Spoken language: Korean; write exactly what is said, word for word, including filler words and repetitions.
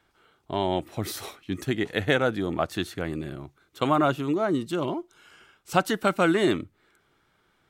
어, 벌써 윤택의 에헤라디오 마칠 시간이네요. 저만 아쉬운 거 아니죠? 사칠팔팔 님